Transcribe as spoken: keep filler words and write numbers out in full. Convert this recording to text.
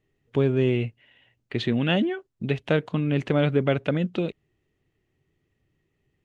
después de, que sé, un año de estar con el tema de los departamentos,